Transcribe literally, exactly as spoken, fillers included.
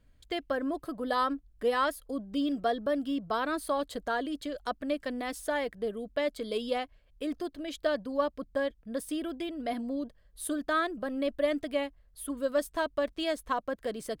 ते प्रमुख गुलाम गयास उद दीन बलबन गी बारां सौ छताली च अपने कन्नै सहायक दे रूपै च लेइयै इल्तुतमिश दा दूआ पुत्तर नसीरुद्दीन महमूद सुल्तान बनने परैंत्त गै सुव्यवस्था परतियै स्थापत करी सकेआ।